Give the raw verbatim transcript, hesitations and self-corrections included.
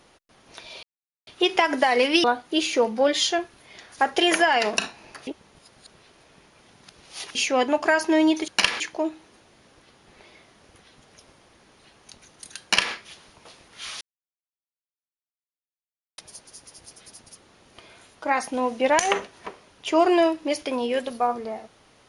И так далее. Видела еще больше. Отрезаю еще одну красную ниточку. Красную убираю, черную вместо нее добавляю.